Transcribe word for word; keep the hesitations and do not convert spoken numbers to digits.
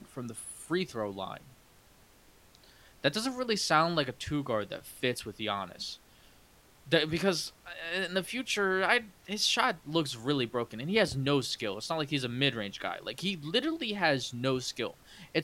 from the free throw line. That doesn't really sound like a two guard that fits with Giannis. That, because in the future, I his shot looks really broken, and he has no skill. It's not like he's a mid-range guy. Like, he literally has no skill. It's